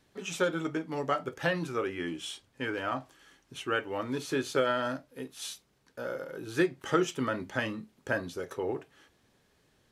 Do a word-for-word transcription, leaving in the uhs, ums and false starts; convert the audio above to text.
Let me just say a little bit more about the pens that I use. Here they are. This red one. This is uh, it's uh, Zig Posterman pen, pens they're called.